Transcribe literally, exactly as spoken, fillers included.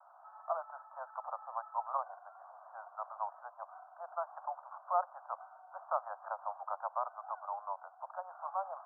Ale też ciężko pracować w obronie. Przeciwnik zdobywał średnio piętnaście punktów w partii, co wystawia graczom W K K bardzo dobrą notę. Spotkanie z Poznaniem